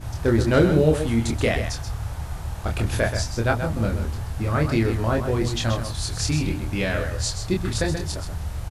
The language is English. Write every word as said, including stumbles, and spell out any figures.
There is no more for you to get. I confess that at that moment, the idea of my boy's chance of succeeding in the Ares did present itself.